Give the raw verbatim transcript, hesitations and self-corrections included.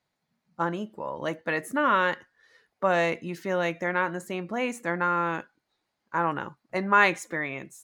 unequal, like, but it's not, but you feel like they're not in the same place. They're not, I don't know. In my experience,